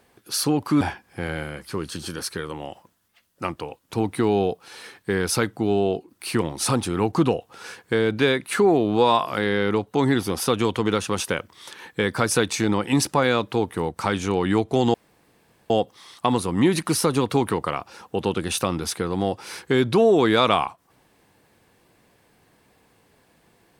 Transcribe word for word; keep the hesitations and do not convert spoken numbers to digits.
総空、えー、今日一日ですけれども、なんと東京、えー、最高気温さんじゅうろくど、えー、で今日は、えー、六本木ヒルズのスタジオを飛び出しまして、えー、開催中のインスパイア東京会場横のアマゾンミュージックスタジオ東京からお届けしたんですけれども、えー、どうやら